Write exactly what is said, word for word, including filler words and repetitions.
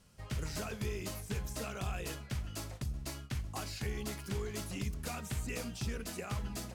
Ржавеет цепь в сарае, ошейник твой летит ко всем чертям.